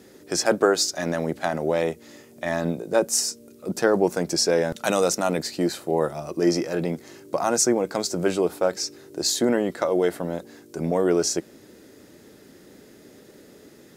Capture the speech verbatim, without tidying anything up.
his head bursts, and then we pan away. And that's a terrible thing to say. And I know that's not an excuse for uh, lazy editing, but honestly, when it comes to visual effects, the sooner you cut away from it, the more realistic